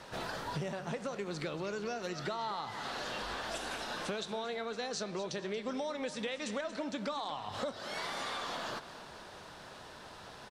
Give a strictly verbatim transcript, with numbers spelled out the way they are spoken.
Yeah, I thought he was Goldwood as well, but it's Gar. First morning I was there, some bloke said to me, "Good morning, Mister Davis, welcome to Gar."